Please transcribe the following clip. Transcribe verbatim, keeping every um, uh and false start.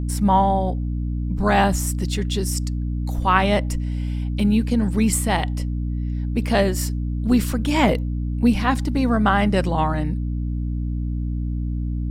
small breaths, that you're just quiet and you can reset. Because we forget. We have to be reminded, Lauren,